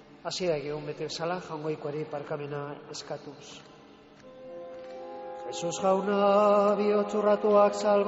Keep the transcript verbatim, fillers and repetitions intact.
Hasiera egun bete bezala jaungoikoari barkamena eskatuz. Jesus jauna, bihotz urratuak salba